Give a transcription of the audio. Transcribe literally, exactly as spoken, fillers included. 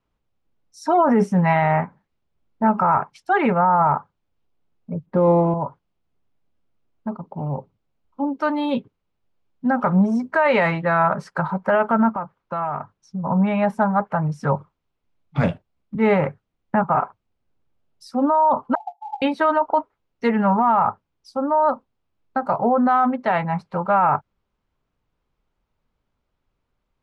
そうですね。なんか、一人は、えっと、なんかこう、本当になんか短い間しか働かなかった、そのお土産屋さんがあったんですよ。はい。で、なんか、その、な印象残ってるのは、その、なんかオーナーみたいな人が、